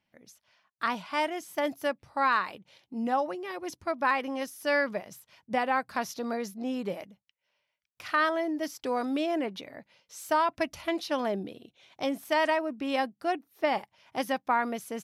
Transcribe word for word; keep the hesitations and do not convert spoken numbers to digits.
I had a sense of pride knowing I was providing a service that our customers needed. Colin, the store manager, saw potential in me and said I would be a good fit as a pharmacist